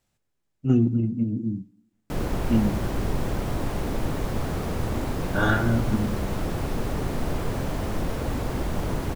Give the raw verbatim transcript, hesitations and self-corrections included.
อืมอืมอืมอืมอืมอ่าอืม